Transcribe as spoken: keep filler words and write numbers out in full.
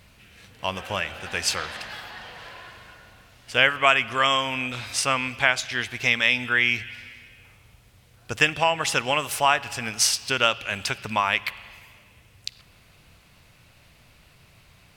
on the plane that they served. So everybody groaned, some passengers became angry. But then Palmer said one of the flight attendants stood up and took the mic.